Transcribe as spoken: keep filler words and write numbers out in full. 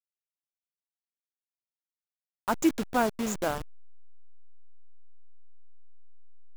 А ты тупая пизда.